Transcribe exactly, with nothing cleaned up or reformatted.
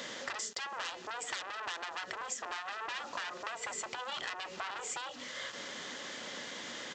Kristin નાઇટની સામે માનવવધની સુનાવણીમાં કોર્ટની CCTV અને પોલીસી